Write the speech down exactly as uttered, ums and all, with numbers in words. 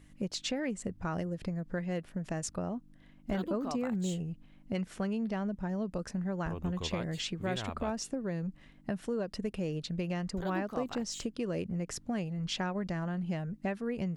It's Cherry, said Polly, lifting up her head from Fesquel. And oh dear me, and flinging down the pile of books on her lap on a chair, she rushed across the room and flew up to the cage and began to wildly gesticulate and explain and shower down on him every